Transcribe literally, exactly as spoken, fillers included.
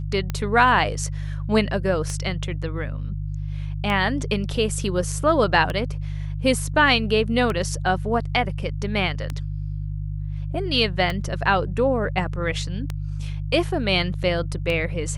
expected to rise when a ghost entered the room. And, in case he was slow about it, his spine gave notice of what etiquette demanded. In the event of outdoor apparition, if a man failed to bare his